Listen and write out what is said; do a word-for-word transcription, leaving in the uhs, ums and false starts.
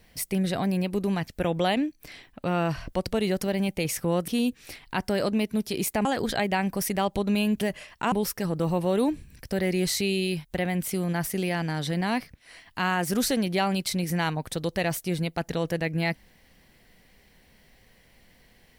s tým, že oni nebudú mať problém uh, podporiť otvorenie tej schôdky a to je odmietnutie Istanbulu. Ale už aj Danko si dal podmienky Istanbulského dohovoru, ktoré rieši prevenciu násilia na ženách a zrušenie diaľničných známok, čo doteraz tiež nepatrilo teda k nejak